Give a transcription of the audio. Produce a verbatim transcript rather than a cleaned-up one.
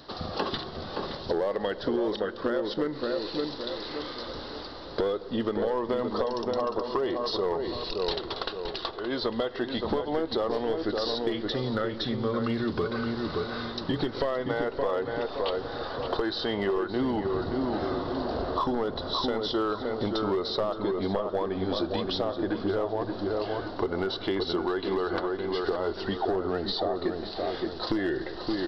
A lot of my tools are craftsmen, but even more of them come from Harbor Freight, so there is a metric equivalent. I don't know if it's eighteen, nineteen millimeter, but you can find that by placing your new coolant sensor into a socket. You might want to use a deep socket if you have one, but in this case, a regular half-inch drive, three-quarter inch socket cleared.